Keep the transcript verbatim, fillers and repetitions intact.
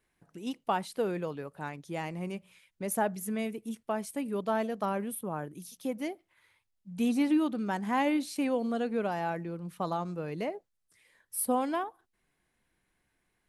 İlk başta öyle oluyor kanki. Yani hani mesela bizim evde ilk başta Yoda ile Darius vardı. İki kedi, deliriyordum ben. Her şeyi onlara göre ayarlıyorum falan böyle. Sonra